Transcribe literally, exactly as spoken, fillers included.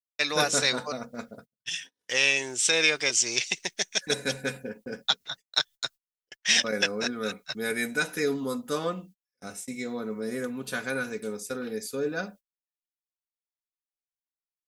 te lo aseguro. En serio que sí. Bueno, Wilmer, me orientaste un montón, así que bueno, me dieron muchas ganas de conocer Venezuela.